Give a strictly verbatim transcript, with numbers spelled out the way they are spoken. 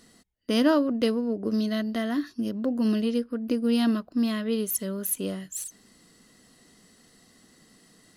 Leero obudde bubugumira ddala ng'ebbugumu liri ku diguli amakumi abiri Celsius.